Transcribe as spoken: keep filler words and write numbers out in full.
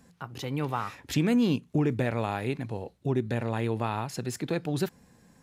a Břeňová. Příjmení Uliberlaj nebo Uliberlajová se vyskytuje pouze v